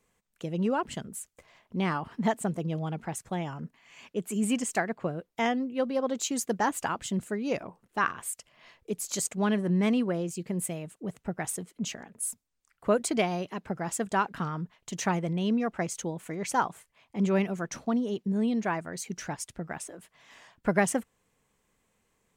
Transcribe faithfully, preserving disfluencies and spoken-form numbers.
giving you options. Now, that's something you'll want to press play on. It's easy to start a quote, and you'll be able to choose the best option for you fast. It's just one of the many ways you can save with Progressive Insurance. Quote today at progressive dot com to try the Name Your Price tool for yourself and join over twenty-eight million drivers who trust Progressive. Progressive